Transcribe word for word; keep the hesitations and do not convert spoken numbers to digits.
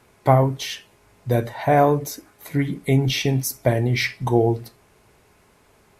pouch that held three ancient Spanish gold